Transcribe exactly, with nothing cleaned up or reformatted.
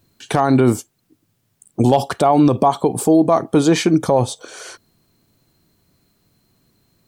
kind of lock down the backup fullback position, because